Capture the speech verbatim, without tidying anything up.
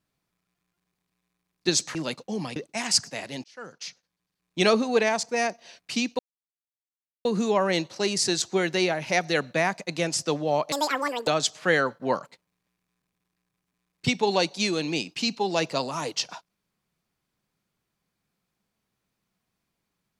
Does pray like, oh my, ask that in church. You know who would ask that? People who are in places where they are, have their back against the wall and they are wondering, does prayer work? People like you and me, people like Elijah.